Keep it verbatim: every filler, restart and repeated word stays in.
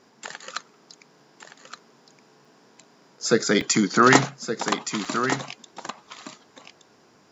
six eight two three, six eight two three.